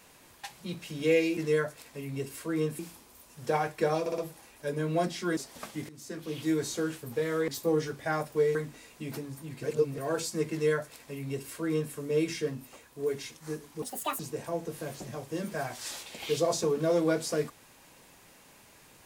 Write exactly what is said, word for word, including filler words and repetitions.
E P A there, and you can get free info dot gov. And then once you're in, you can simply do a search for barium exposure pathway. You can you can put arsenic in there, and you can get free information, which, the, which discusses the health effects and health impacts. There's also another website